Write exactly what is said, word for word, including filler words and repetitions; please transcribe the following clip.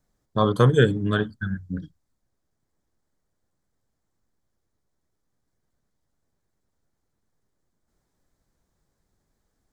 Tabii tabii. Bunlar iki tane.